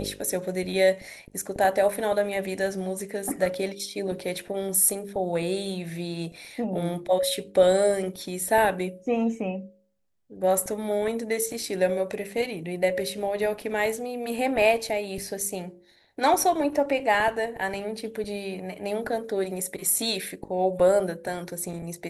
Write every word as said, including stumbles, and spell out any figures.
Tipo assim, eu poderia escutar até o final da minha vida as músicas daquele estilo, que é tipo um synthwave, um Sim, post-punk, sabe? sim, sim. Gosto muito desse estilo, é o meu preferido. E Depeche Mode é o que mais me, me remete a isso, assim. Não sou muito apegada a nenhum tipo de, ne- nenhum cantor em específico, ou banda tanto assim em